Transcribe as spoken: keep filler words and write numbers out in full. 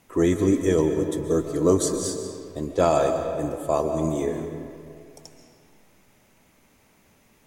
gravely ill with tuberculosis, and died in the following year.